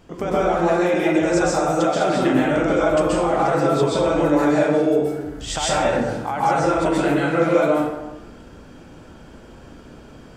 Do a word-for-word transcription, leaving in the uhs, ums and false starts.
Preparar la ley de सात हजार चारशे निन्यानवे प्रकार जो आठ हजार दो सौ नंबर है वो शायद आठ हजार दो सौ निन्यानवे प्रकार